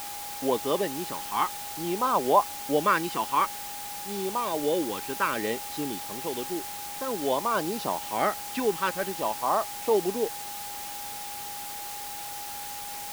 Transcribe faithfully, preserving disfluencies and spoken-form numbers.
我责问你小孩，你骂我，我骂你小孩。你骂我，我是大人，心里承受得住；但我骂你小孩，就怕他是小孩，受不住。